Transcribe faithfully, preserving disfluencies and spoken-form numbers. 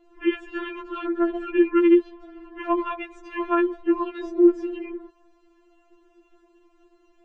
Johannes